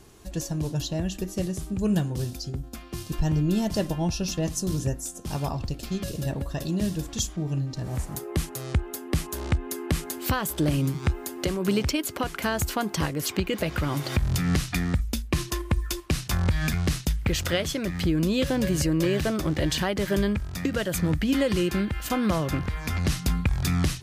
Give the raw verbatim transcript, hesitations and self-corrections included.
des Hamburger Sternenspezialisten Wunder Mobility. Die Pandemie hat der Branche schwer zugesetzt, aber auch der Krieg in der Ukraine dürfte Spuren hinterlassen. Fastlane, der Mobilitätspodcast von Tagesspiegel Background. Gespräche mit Pionieren, Visionären und Entscheiderinnen über das mobile Leben von morgen.